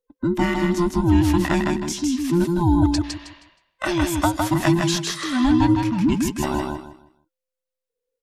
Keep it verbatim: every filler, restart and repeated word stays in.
werden sowohl von einer tiefen Not als auch von einer strahlenden Königsblau.